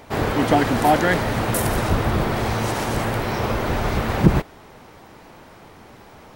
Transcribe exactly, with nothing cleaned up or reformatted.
We'll try the compadre.